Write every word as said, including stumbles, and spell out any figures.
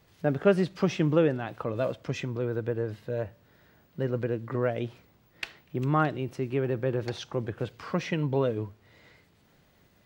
Now, because it's Prussian blue in that colour, that was Prussian blue with a bit of, uh, little bit of grey, you might need to give it a bit of a scrub, because Prussian blue